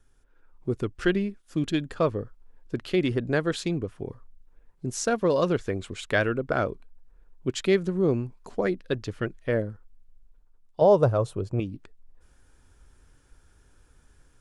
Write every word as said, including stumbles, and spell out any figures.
with a pretty fluted cover that Katy had never seen before, and several other things were scattered about, which gave the room quite a different air. All the house was neat,